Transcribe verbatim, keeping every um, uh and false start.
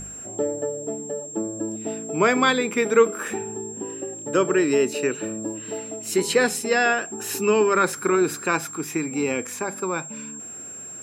Мой маленький друг, добрый вечер. Сейчас я снова раскрою сказку Сергея Аксакова